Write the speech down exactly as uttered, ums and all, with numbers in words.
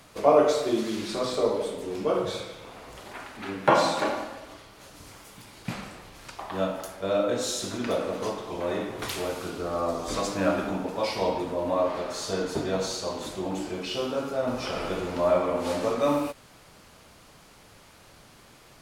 Parakstīja sasauca Blumbergs. Jā, es gribētu par protokolā iepazīstāt, kad sasniegā likuma par pašvaldībām ārkārtas sēdes ir jāsasauc Dūmas priekšsēdētājiem, šajā gadījumā Aivaram Blumbergam.